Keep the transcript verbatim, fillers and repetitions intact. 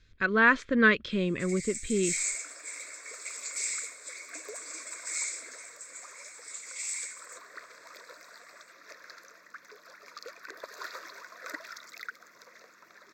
At last the night came, and with it peace.